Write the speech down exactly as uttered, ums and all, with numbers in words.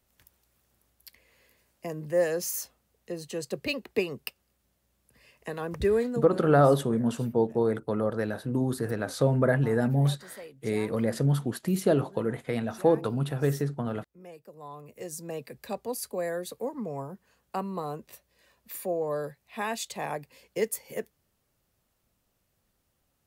And this is just a pink pink. And I'm doing the Por otro lado, subimos un poco el color de las luces, de las sombras, le damos eh, o le hacemos justicia a los colores que hay en la foto. Muchas veces cuando la make along is make a couple squares or more a month for hashtag it's hip